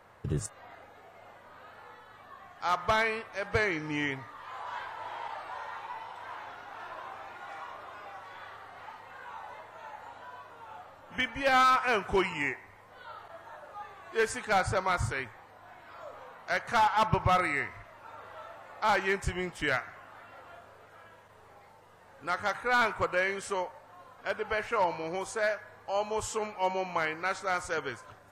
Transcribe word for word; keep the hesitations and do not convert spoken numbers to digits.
It is. Aban ebe ni. Bibia enkoye. Yesika sema say. Eka ababariye. A yentimi ntua. Na kakra nkodan so e de behwe omo ho se omo som omo man national service